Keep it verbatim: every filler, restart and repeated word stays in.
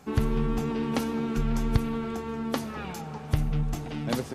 Eine